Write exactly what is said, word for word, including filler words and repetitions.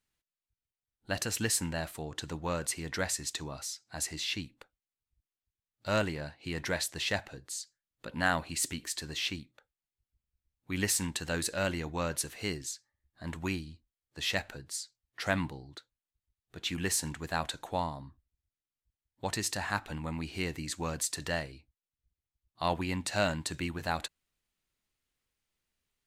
Let us listen therefore to the words he addresses to us as his sheep. Earlier he addressed the shepherds, but now he speaks to the sheep. We listened to those earlier words of his, and we, the shepherds, trembled, but you listened without a qualm. What is to happen when we hear these words today? Are we in turn to be without